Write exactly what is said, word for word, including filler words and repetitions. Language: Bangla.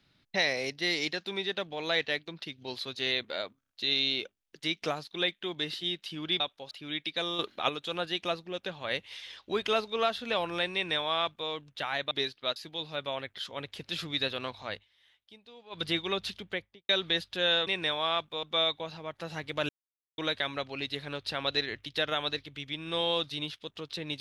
হ্যাঁ, এই যে এটা তুমি যেটা বললা এটা একদম ঠিক বলছো যে আহ, যে যে ক্লাসগুলো একটু বেশি থিওরি বা থিওরিটিক্যাল আলোচনা যে ক্লাসগুলোতে হয় ওই ক্লাসগুলো আসলে অনলাইনে নেওয়া ব- যায় বা বেস্ট পসিবল হয় বা অনেকটা সু- অনেক ক্ষেত্রে সুবিধাজনক হয়। কিন্তু ব- যেগুলো হচ্ছে একটু প্র্যাকটিক্যাল বেসড নেওয়া বা বা কথাবার্তা থাকে বা গুলোকে আমরা বলি যেখানে হচ্ছে আমাদের টিচাররা আমাদেরকে বিভিন্ন জিনিসপত্র হচ্ছে